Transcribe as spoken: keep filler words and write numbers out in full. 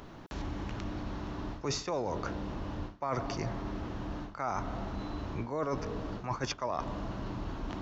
Поселок Парки К. Город Махачкала.